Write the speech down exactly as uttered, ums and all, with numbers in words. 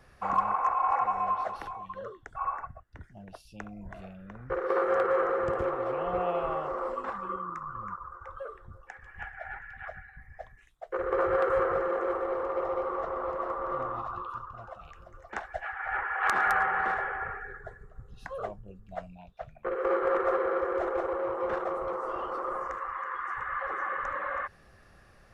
Machine game. Strawberry lang natin.